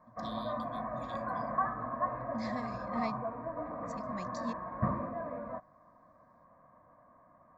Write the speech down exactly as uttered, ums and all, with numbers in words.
Ai, ai, não sei como é que